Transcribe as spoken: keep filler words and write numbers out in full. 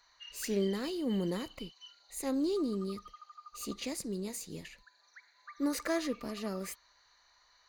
Сильна и умна ты, сомнений нет. Сейчас меня съешь. Ну скажи, пожалуйста,